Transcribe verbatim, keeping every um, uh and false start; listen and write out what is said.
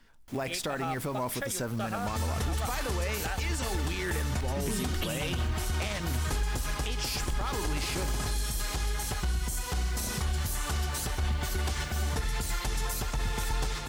Like starting your film off with a seven-minute monologue, which, by the way, is a weird and ballsy play, and it sh- probably shouldn't.